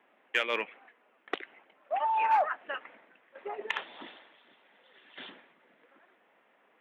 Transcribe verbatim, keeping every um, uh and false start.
يلا روح.